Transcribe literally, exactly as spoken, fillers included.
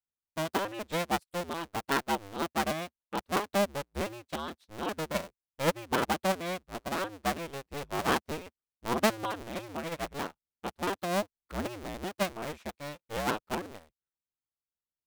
પોતાની જે વસ્તુમાં ટકાપણ ન પડે અથવા તો બુદ્ધિની ચાંચ ન ડૂબે એવી બાબતોને ભગવાન ભરી લીધી હોવાથી મોડલમાં નહીં મળી રહેલા અથવા તો ઘણી મહેનતે મળી શકે એવા કણને